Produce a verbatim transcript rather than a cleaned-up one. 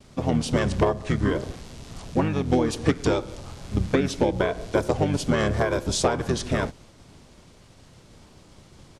the homeless man's barbecue grill. One of the boys picked up the baseball bat that the homeless man had at the side of his camp.